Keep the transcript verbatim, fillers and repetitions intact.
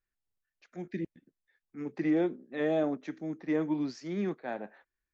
Tipo um, tri, um triângulo, é, um tipo um triângulozinho, cara.